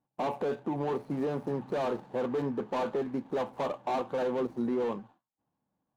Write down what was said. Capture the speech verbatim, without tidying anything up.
After two more seasons in charge, Herbin departed the club for arch-rivals Lyon.